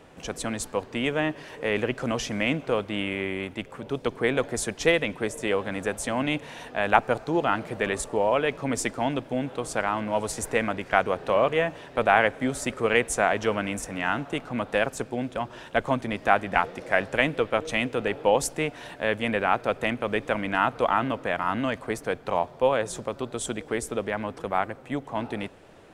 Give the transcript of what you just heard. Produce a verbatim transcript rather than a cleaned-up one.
associazioni sportive, eh, il riconoscimento di, di tutto quello che succede in queste organizzazioni, eh, l'apertura anche delle scuole. Come secondo punto sarà un nuovo sistema di graduatorie per dare più sicurezza ai giovani insegnanti. Come terzo punto la continuità didattica. Il trenta per cento dei posti eh, viene dato a tempo determinato anno per anno e questo è troppo e soprattutto su di questo dobbiamo trovare più continuità.